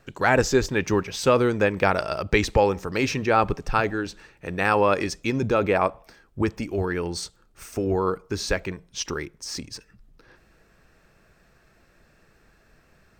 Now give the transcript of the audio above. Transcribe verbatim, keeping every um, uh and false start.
a grad assistant at Georgia Southern, then got a, a baseball information job with the Tigers, and now uh, is in the dugout with the Orioles for the second straight season.